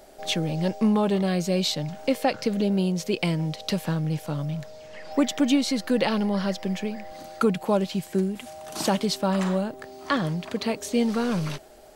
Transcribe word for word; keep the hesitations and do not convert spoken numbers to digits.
Nurturing and modernisation effectively means the end to family farming, which produces good animal husbandry, good quality food, satisfying work, and protects the environment.